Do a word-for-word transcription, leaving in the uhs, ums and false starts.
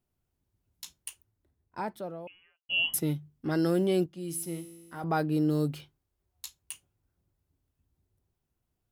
A chọrọ ise mana onye nke ise agbaghị n'oge.